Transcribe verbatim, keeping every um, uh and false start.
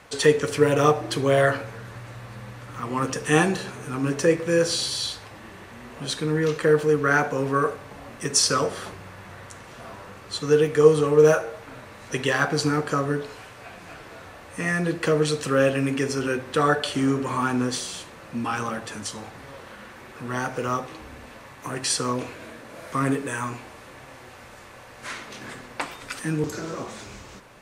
Take the thread up to where I want it to end, and I'm going to take this, I'm just going to real carefully wrap over itself so that it goes over that. The gap is now covered, and it covers the thread, and it gives it a dark hue behind this Mylar tinsel. Wrap it up like so, bind it down, and we'll cut it off.